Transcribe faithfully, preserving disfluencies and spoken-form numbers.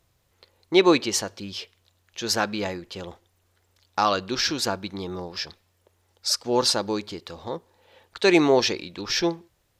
Nebojte sa tých, čo zabíjajú telo, ale dušu zabiť nemôžu. Skôr sa bojte toho, ktorý môže i dušu,